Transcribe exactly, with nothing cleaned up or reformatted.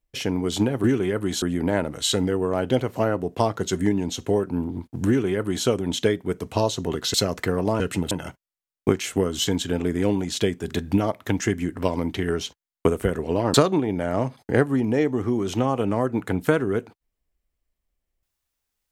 was never really every unanimous, and there were identifiable pockets of Union support in really every southern state with the possible exception of South Carolina, which was incidentally the only state that did not contribute volunteers for the federal army. Suddenly now, every neighbor who was not an ardent Confederate